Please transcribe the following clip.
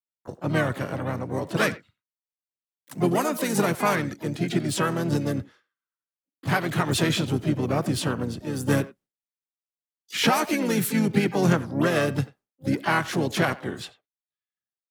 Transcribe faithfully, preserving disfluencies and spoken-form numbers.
America and around the world today. But one of the things that I find in teaching these sermons and then having conversations with people about these sermons is that shockingly few people have read the actual chapters.